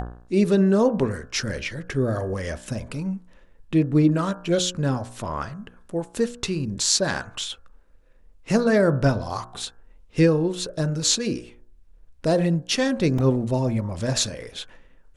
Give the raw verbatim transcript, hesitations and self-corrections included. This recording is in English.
even nobler treasure to our way of thinking did we not just now find, for fifteen cents, Hilaire Belloc's Hills and the Sea, that enchanting little volume of essays